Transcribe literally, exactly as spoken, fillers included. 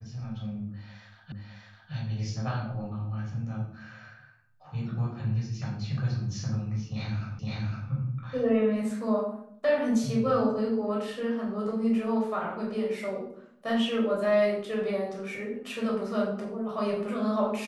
是那种，哎，美食大国嘛，哇，真的，回国可能就是想去各种吃东西。对，没错。但是很奇怪，嗯，我回国吃很多东西之后反而会变瘦，但是我在这边就是吃的不算多，然后也不是很好吃。